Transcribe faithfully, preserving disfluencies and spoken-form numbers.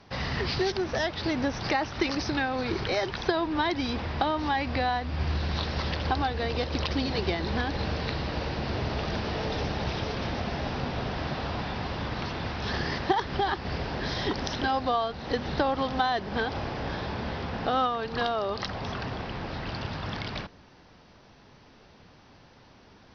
This is actually disgusting, Snowy. It's so muddy. Oh my god. How am I going to get you clean again, huh? Snowballs. It's total mud, huh? Oh no.